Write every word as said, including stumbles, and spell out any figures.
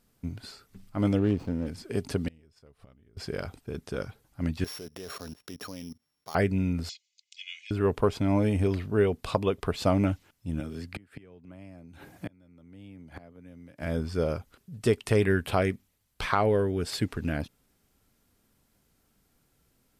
I mean, the reason is, it to me is so funny is, yeah, that, uh, I mean, just the difference between Biden's, you know, his real personality, his real public persona, you know, this goofy old man, and then the meme having him as a dictator type power with supernatural.